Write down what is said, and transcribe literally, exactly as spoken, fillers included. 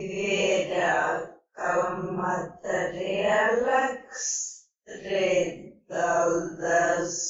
Era com material extret del des